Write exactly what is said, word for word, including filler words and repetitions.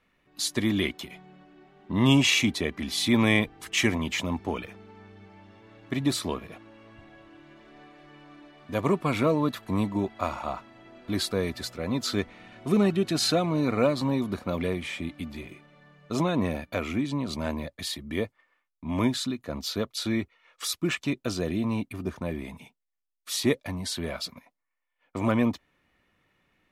Стрелеки. Не ищите апельсины в черничном поле. Предисловие. Добро пожаловать в книгу «Ага». Листая эти страницы, вы найдете самые разные вдохновляющие идеи. Знания о жизни, знания о себе, мысли, концепции, вспышки озарений и вдохновений. Все они связаны. В момент